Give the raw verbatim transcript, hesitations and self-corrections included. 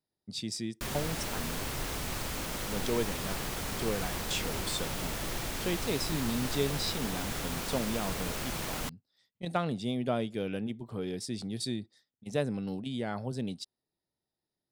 其实通常我们就会怎样，就会来求神。所以这也是民间信仰很重要的一环。因为当你今天遇到一个人力不可为的事情，就是你再怎么努力啊，或者你